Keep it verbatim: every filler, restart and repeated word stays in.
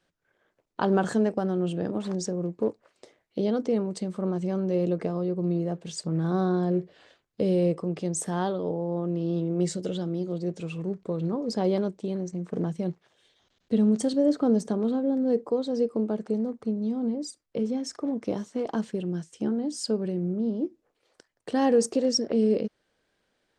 al margen de cuando nos vemos en ese grupo, ella no tiene mucha información de lo que hago yo con mi vida personal, eh, con quién salgo, ni mis otros amigos de otros grupos, ¿no? O sea, ella no tiene esa información. Pero muchas veces cuando estamos hablando de cosas y compartiendo opiniones, ella es como que hace afirmaciones sobre mí. Claro, es que eres, eh,